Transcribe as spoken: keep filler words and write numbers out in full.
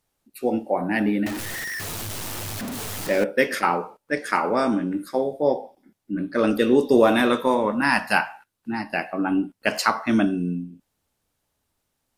ช่วงก่อนหน้านี้นะแต่ได้ข่าวได้ข่าวว่าเหมือนเขาก็เหมือนกำลังจะรู้ตัวนะแล้วก็น่าจะน่าจะกำลังกระชับให้มัน